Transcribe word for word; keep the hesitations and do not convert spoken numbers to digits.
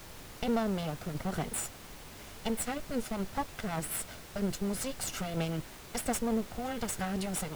Immer mehr Konkurrenz. In Zeiten von Podcasts und Musikstreaming ist das Monopol des Radios in